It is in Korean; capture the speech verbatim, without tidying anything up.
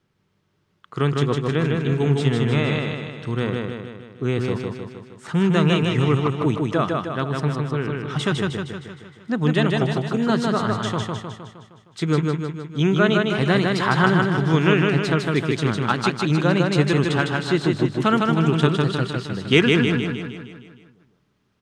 그런 직업들은 인공지능의 도래에 의해서 상당히 위협을 받고 있다라고 생각을 하셔야 돼요. 근데 문제는 거기서 끝나지가 않죠. 지금 인간이 대단히 잘하는 부분을 대체할 수도 있겠지만 아직 인간이 제대로 잘 할 수 있지 못하는 부분조차도 대체할 수 있습니다. 예를 들면